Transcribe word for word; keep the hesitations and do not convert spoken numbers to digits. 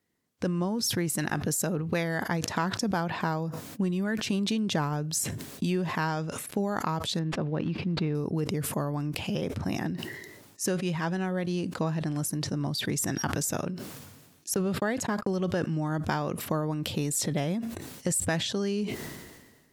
the most recent episode where I talked about how when you are changing jobs, you have four options of what you can do with your four oh one k plan. So if you haven't already, go ahead and listen to the most recent episode. So before I talk a little bit more about four oh one k's today, especially